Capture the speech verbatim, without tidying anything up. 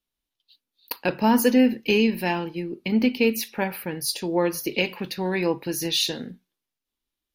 A positive A value indicates preference towards the equatorial position.